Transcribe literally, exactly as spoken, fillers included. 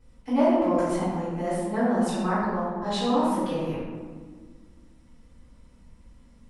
Another bold attempt like this, no less remarkable, I shall also give you.